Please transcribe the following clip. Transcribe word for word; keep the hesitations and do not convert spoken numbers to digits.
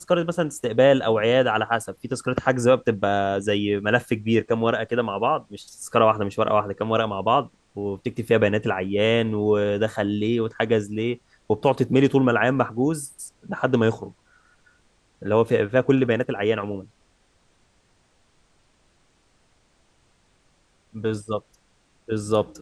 تذكره مثلا استقبال او عياده، على حسب. في تذكره حجز بقى بتبقى زي ملف كبير، كام ورقه كده مع بعض، مش تذكره واحده، مش ورقه واحده، كام ورقه مع بعض، وبتكتب فيها بيانات العيان ودخل ليه واتحجز ليه، وبتقعد تتملي طول ما العيان محجوز لحد ما يخرج، اللي هو فيها فيها كل بيانات العيان عموما. بالظبط. بالظبط.